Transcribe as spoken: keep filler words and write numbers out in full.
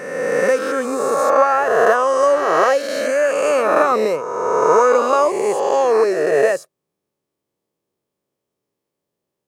Make sure you subscribe, download, like, share, and comment. Word of mouth is always the best.